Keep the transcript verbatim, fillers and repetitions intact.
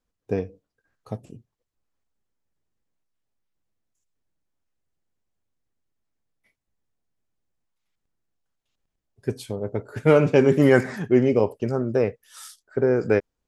네. 카키. 그쵸. 약간 그런 재능이면 의미가 없긴 한데, 그래, 네.